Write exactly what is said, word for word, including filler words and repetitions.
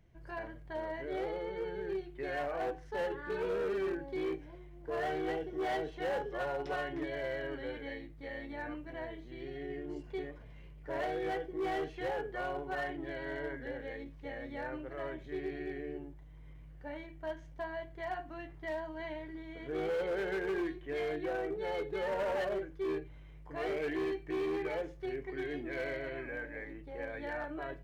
Картарейки отсадите, коли нещодоване летеням грозински, коли нещодоване летеням грозин. Кай постатя бутелели рейкею не дерти, коли перестеклинели рейкея